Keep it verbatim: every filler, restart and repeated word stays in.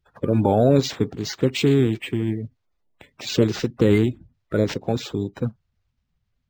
foram bons, foi por isso que eu te, te, te solicitei para essa consulta.